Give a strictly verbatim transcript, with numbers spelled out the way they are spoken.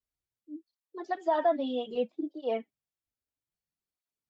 मतलब ज़्यादा नहीं है ये, ठीक ही है।